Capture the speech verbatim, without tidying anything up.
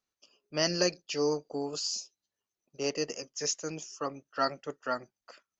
Men like Joe Goose dated existence from trunk to trunk.